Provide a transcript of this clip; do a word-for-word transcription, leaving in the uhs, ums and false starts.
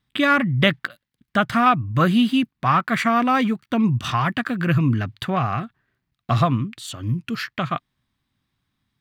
Backyard deck तथा बहिः पाकशालायुक्तं भाटकगृहं लब्ध्वा अहं सन्तुष्टः।